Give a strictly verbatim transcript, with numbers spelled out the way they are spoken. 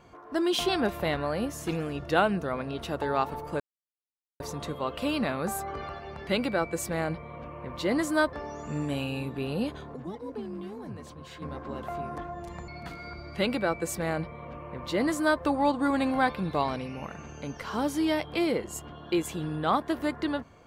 The Mishima family, seemingly done throwing each other off of cliffs into volcanoes. Think about this, man. If Jin is not... maybe... what will be new in this Mishima blood feud? Think about this, man. If Jin is not the world-ruining wrecking ball anymore, and Kazuya is, is he not the victim of